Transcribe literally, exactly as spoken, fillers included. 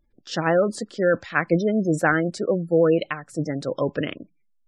child-secure packaging designed to avoid accidental opening.